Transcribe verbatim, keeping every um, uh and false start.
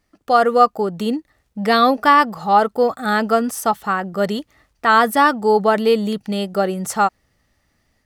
पर्वको दिन गाउँका घरको आँगन सफा गरी ताजा गोबरले लिप्ने गरिन्छ।